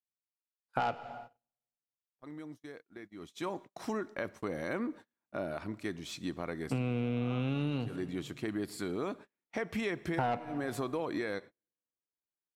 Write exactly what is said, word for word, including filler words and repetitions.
ครับ 박명수의 라디오쇼 쿨 에프엠 함께해 주시기 바라겠습니다. 음... 라디오쇼 케이비에스 해피 에프엠에서도 예